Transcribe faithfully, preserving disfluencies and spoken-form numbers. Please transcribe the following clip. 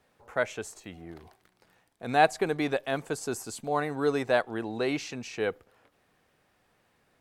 precious to you. And that's going to be the emphasis this morning, really that relationship